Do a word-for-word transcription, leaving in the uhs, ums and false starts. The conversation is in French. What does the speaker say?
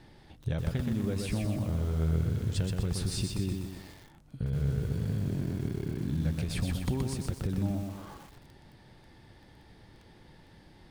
Et après, et après l'innovation, euh, je dirais pour les sociétés, euh, la question se pose, c'est pas tellement